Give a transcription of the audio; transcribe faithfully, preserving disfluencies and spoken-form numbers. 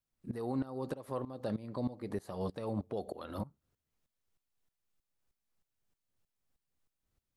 de una u otra forma también como que te sabotea un poco, ¿no?